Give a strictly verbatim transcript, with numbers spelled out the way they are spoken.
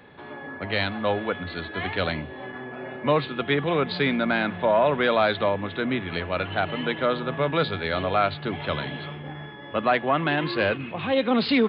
Again, no witnesses to the killing. Most of the people who had seen the man fall realized almost immediately what had happened because of the publicity on the last two killings. But like one man said... Well, how are you going to see who